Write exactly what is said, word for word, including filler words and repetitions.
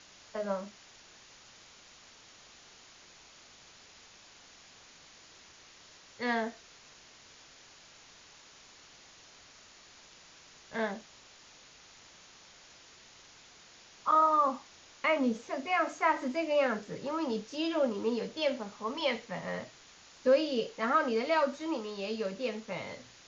在呢？嗯嗯。哦，哎，你是这样下是这个样子，因为你鸡肉里面有淀粉和面粉，所以然后你的料汁里面也有淀粉，